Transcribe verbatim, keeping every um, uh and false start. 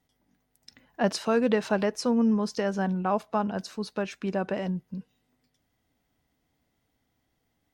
Als Folge der Verletzungen musste er seine Laufbahn als Fußballspieler beenden.